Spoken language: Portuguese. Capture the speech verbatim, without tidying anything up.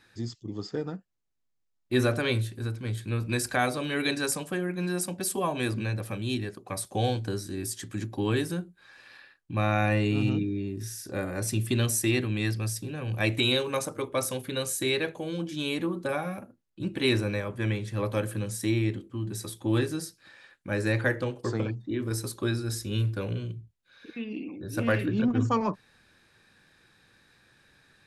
isso por você, né? Exatamente, exatamente. No- nesse caso, a minha organização foi a organização pessoal mesmo, né? Da família, com as contas, esse tipo de coisa. Uhum. Mas, ah, assim, financeiro mesmo, assim, não. Aí tem a nossa preocupação financeira com o dinheiro da empresa, né? Obviamente, relatório financeiro, tudo, essas coisas. Mas é cartão Sim. corporativo, essas coisas assim. Então, E, essa parte foi e, e me tranquila. fala